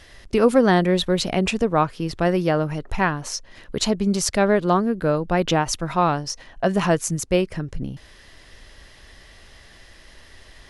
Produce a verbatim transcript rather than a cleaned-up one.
The overlanders were to enter the Rockies by the Yellowhead Pass, which had been discovered long ago by Jasper Hawes of the Hudson's Bay Company.